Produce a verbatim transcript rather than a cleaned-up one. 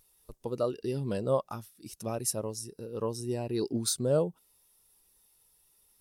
odpovedal jeho meno a v ich tvári sa roz, rozjaril úsmev.